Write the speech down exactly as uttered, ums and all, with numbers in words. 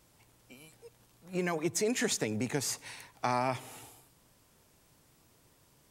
you know, it's interesting because uh,